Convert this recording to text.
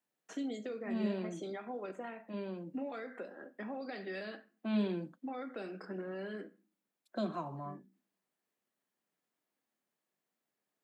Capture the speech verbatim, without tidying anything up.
悉尼就感觉还行、嗯、然后我在墨尔本、嗯、然后我感觉嗯，墨尔本可能更好吗？